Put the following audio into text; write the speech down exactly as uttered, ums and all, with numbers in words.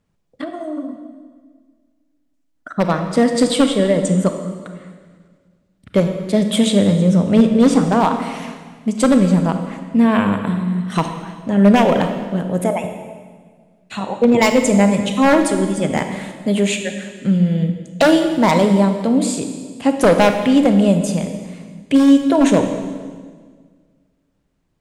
好吧，这这确实有点惊悚。对，这确实有点惊悚，没没想到啊，没真的没想到。那嗯，好，那轮到我了，我我再来。好，我给你来个简单点，超级无敌简单，那就是嗯，A 买了一样东西，他走到 B 的面前，B 动手